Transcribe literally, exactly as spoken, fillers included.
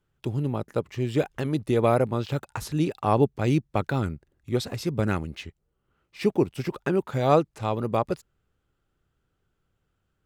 تُہنٛد مطلب چُھ زِ امہ دیوارٕ منٛزٕ چھےٚ اکھ اصلی آبہٕ پایپ پکان یۄس اسہ بناوٕنۍ چھےٚ؟ شکر ژٕ چھُکھ امیُک خیال تھاونہٕ باپت۔